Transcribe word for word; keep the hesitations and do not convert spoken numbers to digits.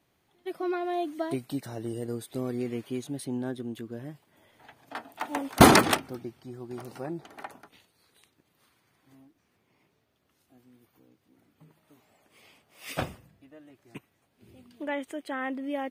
देखो मामा एक बार टिक्की खाली है दोस्तों, और ये देखिए इसमें सिन्ना जम चुका है, तो टिक्की हो गई है बंद। इधर लेके गाइस तो चांद भी आ